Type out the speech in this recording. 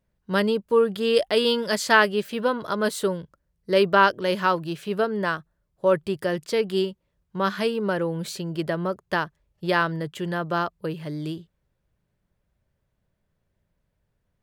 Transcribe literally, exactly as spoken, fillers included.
ꯃꯅꯤꯄꯨꯔꯒꯤ ꯑꯌꯤꯡ ꯑꯁꯥꯒꯤ ꯐꯤꯚꯝ ꯑꯃꯁꯨꯡ ꯂꯩꯕꯥꯛ ꯂꯩꯍꯥꯎꯒꯤ ꯐꯤꯚꯝꯅ ꯍꯣꯔꯇꯤꯀꯜꯆꯔꯒꯤ ꯃꯍꯩ ꯃꯔꯣꯡꯁꯤꯡꯒꯤꯗꯃꯛꯇ ꯌꯥꯝꯅ ꯆꯨꯅꯕ ꯑꯣꯏꯍꯜꯂꯤ꯫